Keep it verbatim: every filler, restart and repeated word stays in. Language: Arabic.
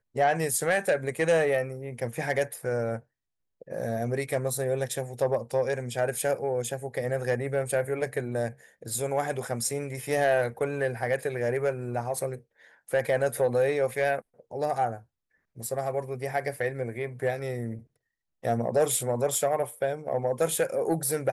يعني سمعت قبل كده، يعني كان في حاجات في آه، امريكا مثلا يقول لك شافوا طبق طائر، مش عارف شافوا شافوا كائنات غريبه، مش عارف يقول لك ال- الزون واحد وخمسين دي فيها كل الحاجات الغريبه اللي حصلت، فيها كائنات فضائيه وفيها الله اعلم. بصراحه برضو دي حاجه في علم الغيب يعني. يعني ما اقدرش ما اقدرش اعرف، فاهم، او ما اقدرش اجزم